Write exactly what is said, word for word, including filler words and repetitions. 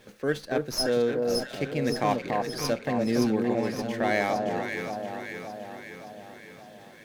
The first episode is Kicking the Coffee. Something new we're going to try out.